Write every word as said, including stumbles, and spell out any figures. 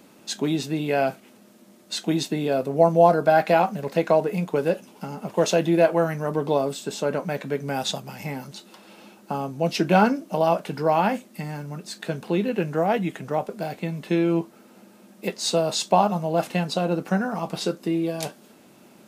Squeeze the uh, squeeze the uh, the warm water back out, and it'll take all the ink with it. Uh, of course, I do that wearing rubber gloves just so I don't make a big mess on my hands. Um, once you're done, allow it to dry, and when it's completed and dried, you can drop it back into its uh, spot on the left-hand side of the printer, opposite the uh,